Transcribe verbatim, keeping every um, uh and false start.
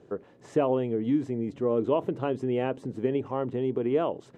selling or using these drugs, oftentimes in the absence of any harm to anybody else.